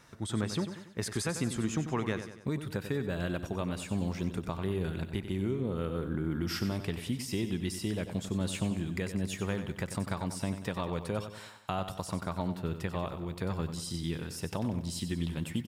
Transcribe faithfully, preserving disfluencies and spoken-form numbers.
consommation. Est-ce que ça, c'est une solution pour le gaz ? Oui, tout à fait. Bah, la programmation dont je viens de te parler, la P P E, euh, le, le chemin qu'elle fixe, c'est de baisser la consommation du gaz naturel de quatre cent quarante-cinq térawattheures à trois cent quarante térawattheures d'ici sept ans, donc d'ici deux mille vingt-huit.